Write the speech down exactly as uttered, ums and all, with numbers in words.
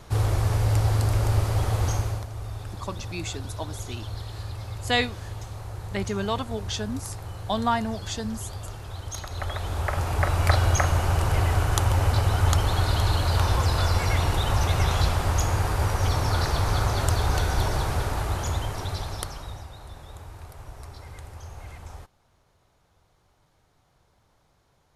contributions, obviously. So they do a lot of auctions, online auctions.